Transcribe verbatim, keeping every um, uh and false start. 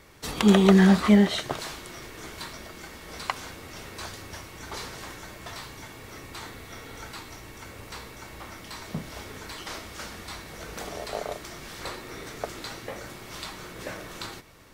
And I'll finish.